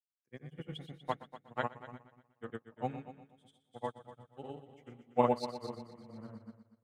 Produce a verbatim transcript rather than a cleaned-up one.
Your own sport was